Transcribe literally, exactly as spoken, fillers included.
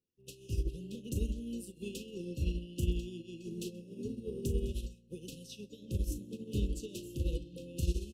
Without you by my side, just let me